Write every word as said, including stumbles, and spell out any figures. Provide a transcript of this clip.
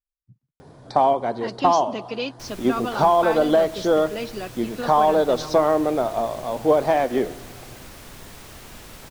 Talk, I just talk. You can call it a lecture, you can call it a sermon, or, or, or what have you.